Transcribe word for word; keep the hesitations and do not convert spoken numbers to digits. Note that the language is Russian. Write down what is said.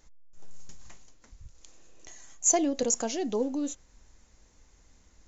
салют расскажи долгую историю